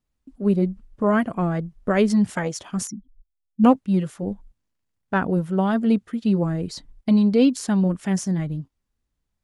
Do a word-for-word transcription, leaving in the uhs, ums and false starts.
quick-witted, bright-eyed, brazen-faced hussy, not beautiful, but with lively, pretty ways, and indeed somewhat fascinating.